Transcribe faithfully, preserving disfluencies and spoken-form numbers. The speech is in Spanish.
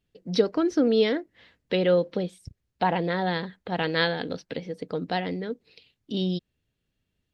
Yo consumía, pero pues para nada, para nada los precios se comparan, ¿no?